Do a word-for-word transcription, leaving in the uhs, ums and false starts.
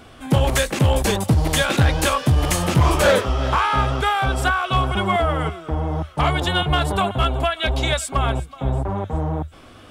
Move it, move it, you like to move it. All girls all over the world. Original man, stunt man, pan your case, man.